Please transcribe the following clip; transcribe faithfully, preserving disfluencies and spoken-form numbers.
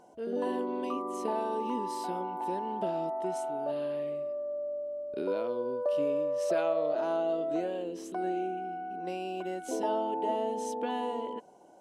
Let me tell you something about this life. Low-key, so obviously needed, so desperate.